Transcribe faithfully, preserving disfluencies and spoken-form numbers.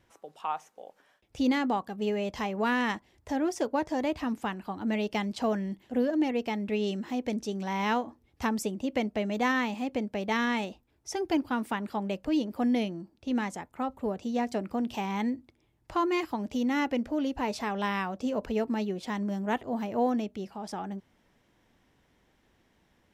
possibleทีน่าบอกกับ วี โอ เอ ไทยว่าเธอรู้สึกว่าเธอได้ทำฝันของอเมริกันชนหรือ American Dream ให้เป็นจริงแล้วทำสิ่งที่เป็นไปไม่ได้ให้เป็นไปได้ซึ่งเป็นความฝันของเด็กผู้หญิงคนหนึ่งที่มาจากครอบครัวที่ยากจนข้นแค้นพ่อแม่ของทีน่าเป็นผู้ลี้ภัยชาวลาวที่อพยพมาอยู่ชานเมืองรัฐโอไฮโอในปีคศ